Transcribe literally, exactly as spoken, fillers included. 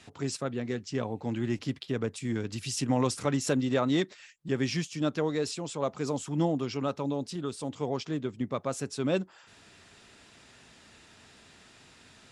Surprise, Fabien Galtier a reconduit l'équipe qui a battu difficilement l'Australie samedi dernier. Il y avait juste une interrogation sur la présence ou non de Jonathan Danty, le centre rochelais devenu papa cette semaine.